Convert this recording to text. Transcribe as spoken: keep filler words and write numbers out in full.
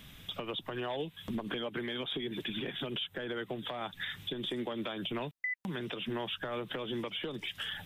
l'estat espanyol vam tenir la primera i la seguim tenint doncs, gairebé com fa cent cinquanta anys, no? Mentre no es acaben de fer les inversions